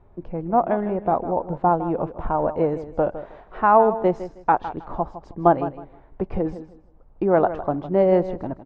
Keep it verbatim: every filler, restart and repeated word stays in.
Okay, not only about what the value of power is, but how this actually costs money, because you're electrical engineers, you're going to